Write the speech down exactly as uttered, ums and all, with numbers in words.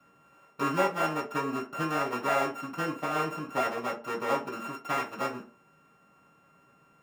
We've met one that can just ping on the go. She can find some trouble, but the dog, but he's just tough. It doesn't